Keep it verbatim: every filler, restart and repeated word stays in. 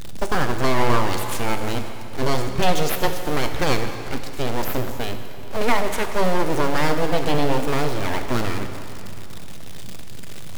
The thought of Larry always cheered me, and as the pages flipped from my pen, I could feel his sympathy. We had him chuckling over the lively beginning of my year at Glenarm.